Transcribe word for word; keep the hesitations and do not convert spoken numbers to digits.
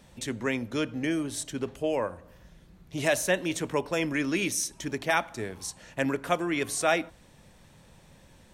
to bring good news to the poor. He has sent me to proclaim release to the captives and recovery of sight